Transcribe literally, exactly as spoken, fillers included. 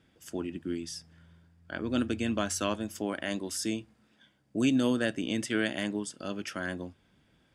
forty degrees. All right, we're going to begin by solving for angle C. We know that the interior angles of a triangle